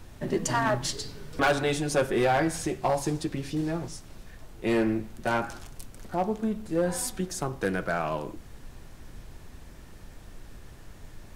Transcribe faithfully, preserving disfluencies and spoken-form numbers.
detached. Imaginations of A I se all seem to be females, and that probably does speak something about